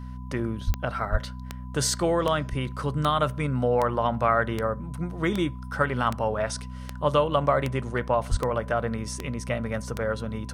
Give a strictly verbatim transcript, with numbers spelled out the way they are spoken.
dude at heart. The scoreline, Pete, could not have been more Lombardi or really Curly Lampo-esque. Although Lombardi did rip off a score like that in his in his game against the Bears when he